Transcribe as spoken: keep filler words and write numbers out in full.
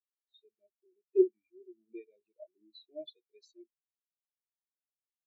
C'est donc le thème du jour. Vous voulez réagir à l'émission, c'est très simple.